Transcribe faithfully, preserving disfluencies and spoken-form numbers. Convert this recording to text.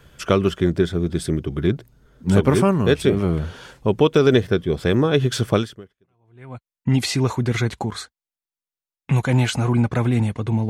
τους καλύτερους κινητήρες αυτή τη στιγμή του Grid. Ναι, προφανώς. Οπότε δεν έχει τέτοιο θέμα. Έχει εξασφαλίσει. Не в силах удержать курс. Ну, конечно, руль направления, подумал